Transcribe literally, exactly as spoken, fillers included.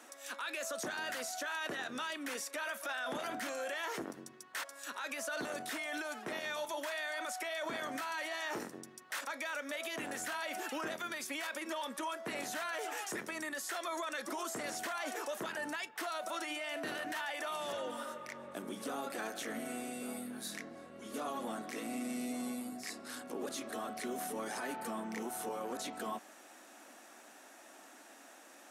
I guess I'll try this, try that, might miss, gotta find what I'm good at. I guess I look here, look there, over where am I scared, where am I at? I gotta make it in this life, whatever makes me happy, know I'm doing things right. Sipping in the summer on a Goose and Sprite, or find a nightclub for the end of the night, oh. And we all got dreams, we all want things, but what you gonna do for it, how you gonna move for it, what you gonna